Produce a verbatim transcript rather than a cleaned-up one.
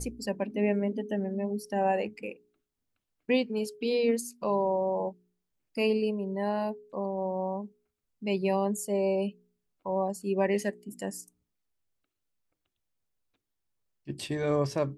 y pues aparte obviamente también me gustaba de que Britney Spears o Kylie Minogue o Beyoncé o así varios artistas. Qué chido, o sea,